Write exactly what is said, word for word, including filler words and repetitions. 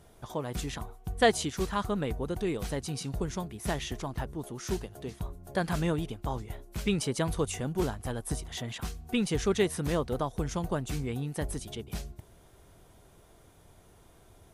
后来居上了。在起初，他和美国的队友在进行混双比赛时状态不足，输给了对方，但他没有一点抱怨，并且将错全部揽在了自己的身上，并且说这次没有得到混双冠军原因在自己这边。